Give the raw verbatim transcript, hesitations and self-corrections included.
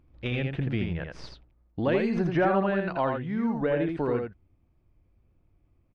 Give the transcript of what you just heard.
and convenience. Ladies and gentlemen, are you ready for a